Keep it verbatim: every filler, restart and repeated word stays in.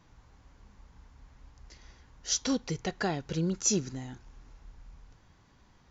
что ты такая примитивная